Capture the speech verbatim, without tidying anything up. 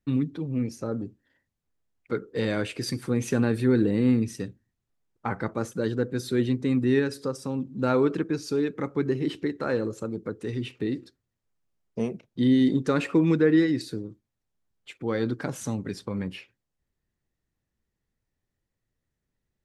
muito ruim, sabe? É, acho que isso influencia na violência, a capacidade da pessoa de entender a situação da outra pessoa para poder respeitar ela, sabe? Para ter respeito. Sim. E então acho que eu mudaria isso, tipo, a educação, principalmente.